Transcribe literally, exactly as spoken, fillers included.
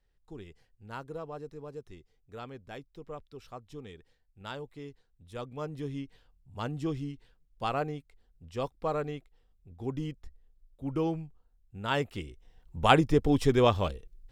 করে নাগড়া বাজাতে বাজাতে গ্রামের দায়িত্বপ্রাপ্ত সাতজনের নায়কে, জগমাঞ্জহি, মাঞ্জহি, পারানিক, জগপারানিক, গডিৎ, কুডৗম, নায়কে বাড়িতে পৌঁছে দেওয়া হয়